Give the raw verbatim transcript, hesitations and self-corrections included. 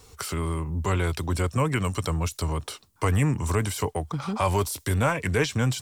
болят и гудят ноги, ну, потому что вот по ним вроде все ок. Uh-huh. А вот спина, и дальше мне начинает